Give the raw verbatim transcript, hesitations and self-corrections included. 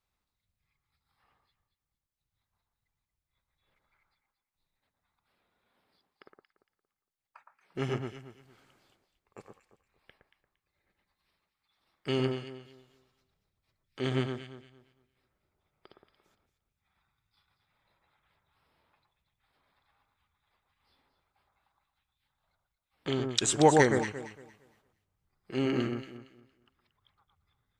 مهم. مهم. مهم. مم. اسبوع كامل. مم.